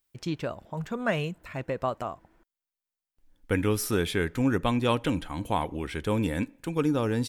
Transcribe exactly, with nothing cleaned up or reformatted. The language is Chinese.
记者黄春梅台北报道。本周四是中日邦交正常化五十周年，中国领导人